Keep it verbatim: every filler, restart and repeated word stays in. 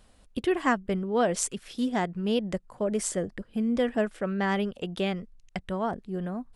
It would have been worse if he had made the codicil to hinder her from marrying again at all, you know.